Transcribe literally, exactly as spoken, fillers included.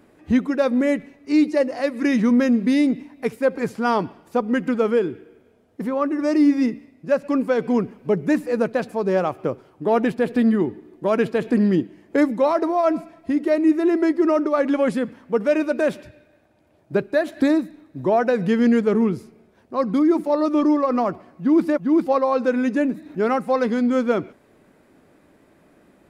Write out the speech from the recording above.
He could have made each and every human being except Islam submit to the will. If he wanted, very easy, just kun fayakun. But this is a test for the hereafter. God is testing you. God is testing me. If God wants, He can easily make you not do idol worship. But where is the test? The test is, God has given you the rules. Now, do you follow the rule or not? You say you follow all the religions, you're not following Hinduism.